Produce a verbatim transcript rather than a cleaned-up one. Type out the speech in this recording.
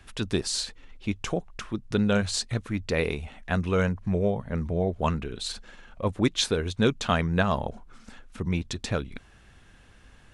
After this, he talked with the nurse every day and learned more and more wonders, of which there is no time now for me to tell you.